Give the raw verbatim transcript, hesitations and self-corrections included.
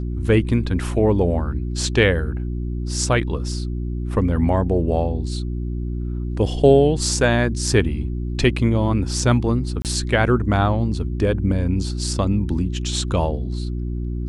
vacant and forlorn, stared, sightless, from their marble walls. The whole sad city taking on the semblance of scattered mounds of dead men's sun-bleached skulls.